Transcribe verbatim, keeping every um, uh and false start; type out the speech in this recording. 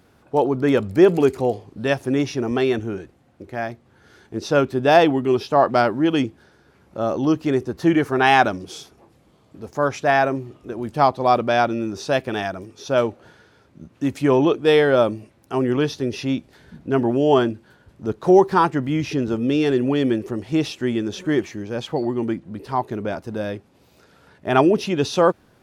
what would be a biblical definition of manhood, okay? And so today we're going to start by really uh, looking at the two different Adams. The first Adam that we've talked a lot about, and then the second Adam. So if you'll look there um, on your listing sheet, number one, the core contributions of men and women from history in the Scriptures. That's what we're going to be, be talking about today. And I want you to circle